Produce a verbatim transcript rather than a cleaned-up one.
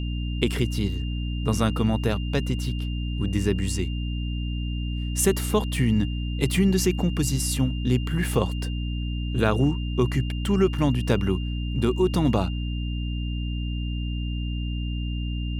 écrit-il dans un commentaire pathétique ou désabusé. Cette fortune est une de ses compositions les plus fortes. La roue occupe tout le plan du tableau, de haut en bas.